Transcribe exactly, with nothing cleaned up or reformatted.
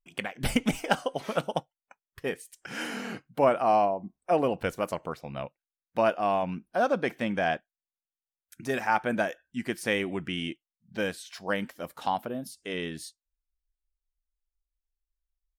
making that make me a little pissed. But um, a little pissed. But that's on a personal note. But um, another big thing that did happen that you could say would be the strength of confidence is